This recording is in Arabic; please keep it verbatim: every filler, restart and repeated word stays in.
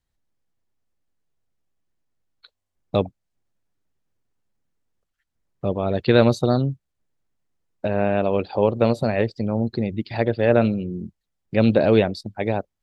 طب طب على كده مثلا، آه لو الحوار ده مثلا عرفت ان هو ممكن يديكي حاجه فعلا جامده قوي، يعني مثلا حاجه